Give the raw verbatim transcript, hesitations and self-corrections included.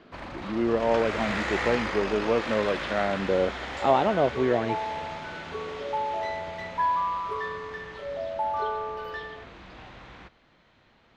We were all like on equal playing field. There was no like trying to. Oh, I don't know if we were on equal.